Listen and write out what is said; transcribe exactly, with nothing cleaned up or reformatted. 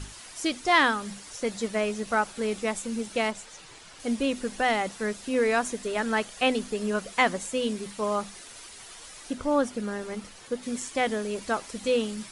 "Sit down," said Gervaise abruptly, addressing his guests, "and be prepared for a curiosity unlike anything you have ever seen before." He paused a moment, looking steadily at Doctor Dean.